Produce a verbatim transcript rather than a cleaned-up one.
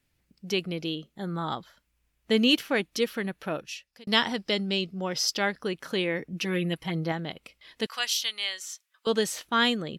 dignity, and love. The need for a different approach could not have been made more starkly clear during the pandemic. The question is, will this finally